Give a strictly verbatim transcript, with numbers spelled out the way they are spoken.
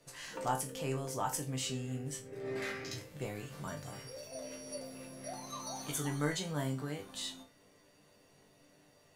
Lots of cables, lots of machines. Very mind-blowing. It's an emerging language.